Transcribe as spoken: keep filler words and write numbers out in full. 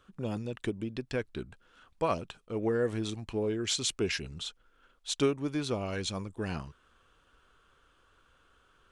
none that could be detected, but, aware of his employer's suspicions, stood with his eyes on the ground.